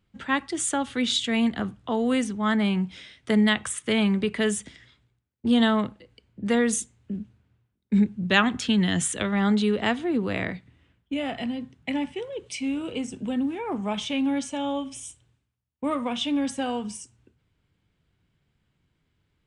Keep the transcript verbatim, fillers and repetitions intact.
Practice self-restraint of always wanting the next thing, because, you know, there's bountiness around you everywhere. Yeah, and I, and I feel like, too, is when we are rushing ourselves, we're rushing ourselves